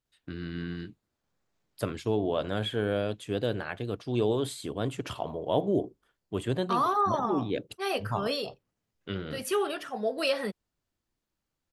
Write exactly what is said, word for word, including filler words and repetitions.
嗯，怎么说？我呢是觉得拿这个猪油喜欢去炒蘑菇，我觉得那个蘑菇哦，也那也挺好的。可以。对，嗯。其实我觉得炒蘑菇也很。